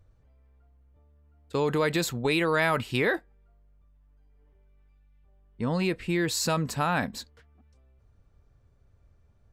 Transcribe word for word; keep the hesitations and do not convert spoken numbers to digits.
So do I just wait around here? He only appears sometimes.